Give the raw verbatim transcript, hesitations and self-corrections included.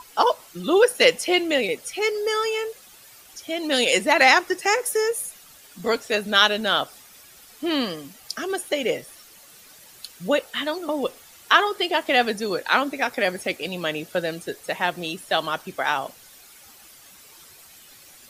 Oh, Lewis said ten million. ten million? ten million. Is that after taxes? Brooke says not enough. Hmm. I'm going to say this. What? I don't know. I don't think I could ever do it. I don't think I could ever take any money for them to, to have me sell my people out.